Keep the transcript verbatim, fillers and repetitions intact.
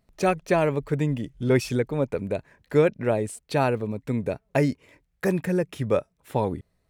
ꯆꯥꯛ ꯆꯥꯔꯕ ꯈꯨꯗꯤꯡꯒꯤ ꯂꯣꯏꯁꯤꯜꯂꯛꯄ ꯃꯇꯝꯗ ꯀꯔꯗ ꯔꯥꯏꯁ ꯆꯥꯔꯕ ꯃꯇꯨꯡꯗ ꯑꯩ ꯀꯟꯈꯠꯂꯛꯈꯤꯕ ꯐꯥꯎꯏ꯫